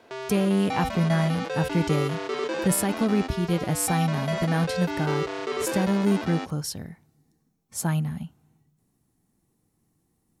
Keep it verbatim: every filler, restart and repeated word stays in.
Day after night after day, the cycle repeated as Sinai, the mountain of God, steadily grew closer. Sinai.